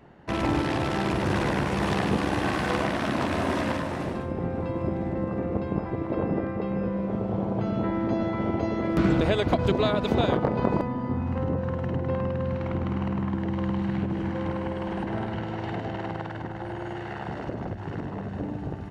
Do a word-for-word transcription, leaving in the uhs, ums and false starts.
The helicopter blow out the flag.